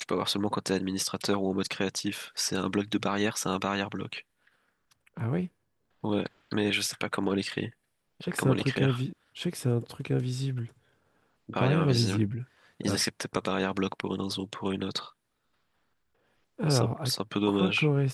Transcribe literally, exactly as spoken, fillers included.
Tu peux avoir seulement quand t'es administrateur ou en mode créatif. C'est un bloc de barrière, c'est un barrière-bloc. Ah oui? Ouais, mais je sais pas comment l'écrire. Je sais que c'est Comment un truc l'écrire. invi... Je sais que c'est un truc invisible. Barrière Barrière invisible. invisible. Ils Ah. acceptaient pas barrière-bloc pour une raison ou pour une autre. C'est un, Alors, à c'est un peu quoi dommage. corres-